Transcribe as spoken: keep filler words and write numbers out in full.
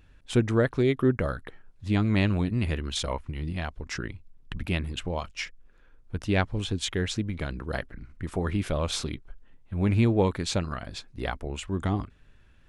So directly it grew dark, the young man went and hid himself near the apple tree to begin his watch. But the apples had scarcely begun to ripen before he fell asleep, and when he awoke at sunrise, the apples were gone.